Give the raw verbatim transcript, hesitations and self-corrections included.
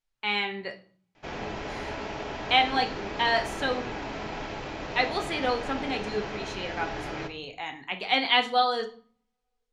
And and, like, uh, so I will say, though, something I do appreciate about this movie, and I and as well as